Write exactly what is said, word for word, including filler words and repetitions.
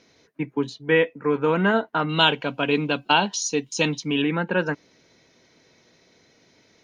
Tipus B rodona amb marc aparent de pas set-cents mil·límetres en